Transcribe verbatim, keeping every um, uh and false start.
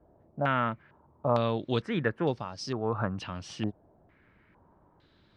那呃，我自己的做法是我很尝试